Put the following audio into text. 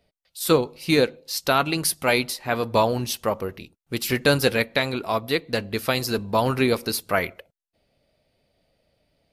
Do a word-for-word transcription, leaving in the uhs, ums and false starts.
So here Starling sprites have a bounds property, which returns a rectangle object that defines the boundary of the sprite.